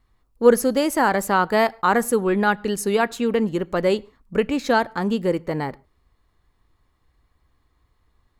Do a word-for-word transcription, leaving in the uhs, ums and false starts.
ஒரு சுதேச அரசாக, அரசு உள்நாட்டில் சுயாட்சியுடன் இருப்பதை பிரிட்டிஷார் அங்கீகரித்தனர்.